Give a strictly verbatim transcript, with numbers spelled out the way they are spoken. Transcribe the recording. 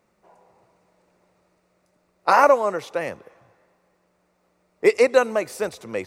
I don't understand it. It, it doesn't make sense to me.